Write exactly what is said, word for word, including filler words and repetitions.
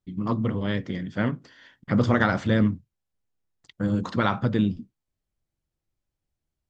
من اكبر هواياتي يعني، فاهم؟ بحب اتفرج على افلام. آه، كنت بلعب بادل.